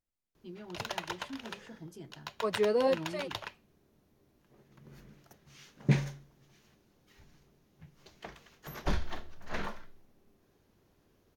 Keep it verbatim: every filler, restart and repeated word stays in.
里面，我就感觉生活就是很简单。我觉得这。